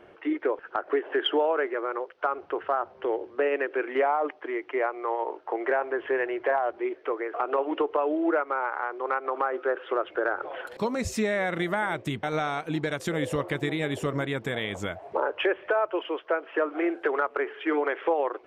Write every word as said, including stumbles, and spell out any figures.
a queste suore che avevano tanto fatto bene per gli altri e che hanno con grande serenità detto che hanno avuto paura ma non hanno mai perso la speranza. Come si è arrivati alla liberazione di Suor Caterina e di Suor Maria Teresa? Ma c'è stato sostanzialmente una pressione forte